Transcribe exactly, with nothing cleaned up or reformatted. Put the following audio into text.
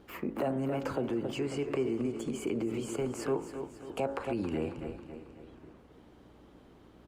fut un des maîtres de Giuseppe de Nettis et de Vincenzo Caprile.